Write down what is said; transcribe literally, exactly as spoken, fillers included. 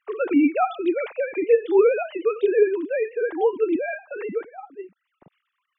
Tuttavia, in caso di queste architetture, la situazione risulta essere molto diversa dai due casi.